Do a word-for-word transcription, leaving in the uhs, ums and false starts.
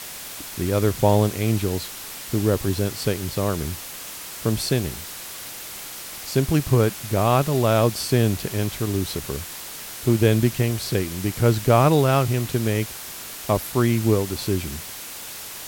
the other fallen angels who represent Satan's army, from sinning. Simply put, God allowed sin to enter Lucifer, who then became Satan, because God allowed him to make a free will decision.